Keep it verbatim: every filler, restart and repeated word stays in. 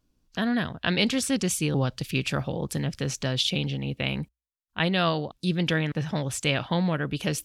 I don't know. I'm interested to see what the future holds and if this does change anything. I know even during the whole stay-at-home order, because